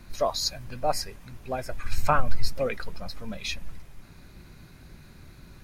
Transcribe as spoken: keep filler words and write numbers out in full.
"Thros" and "Debussy" implies a profound historical transformation.